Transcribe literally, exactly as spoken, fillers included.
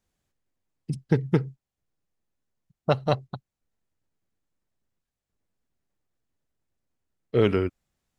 Öyle öyle.